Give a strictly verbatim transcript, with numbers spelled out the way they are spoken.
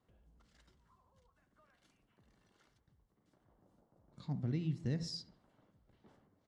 Can't believe this.